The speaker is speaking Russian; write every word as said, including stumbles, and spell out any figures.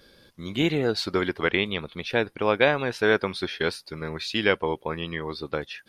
Нигерия с удовлетворением отмечает прилагаемые Советом существенные усилия по выполнению его задач.